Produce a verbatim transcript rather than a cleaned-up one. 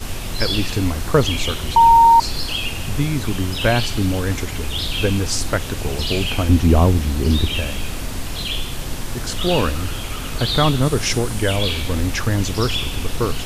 at least in my present circumstances. These would be vastly more interesting than this spectacle of old-time geology in decay. Exploring, I found another short gallery running transversely to the first.